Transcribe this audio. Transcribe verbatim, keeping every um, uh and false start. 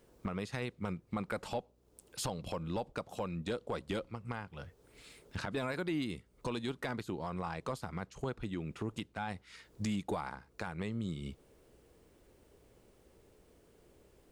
มันไม่ใช่มันมันกระทบส่งผลลบกับคนเยอะกว่าเยอะมากๆเลยนะครับอย่างไรก็ดีกลยุทธ์การไปสู่ออนไลน์ก็สามารถช่วยพยุงธุรกิจได้ดีกว่าการไม่มี